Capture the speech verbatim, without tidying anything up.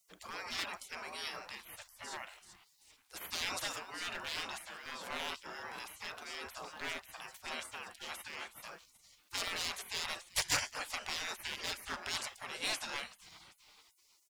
going out and coming in authorities. The sounds of the world around us are overwhelming with headlines and lights and inflation and pursuits. The United States, with the policy, makes our bills pretty easily.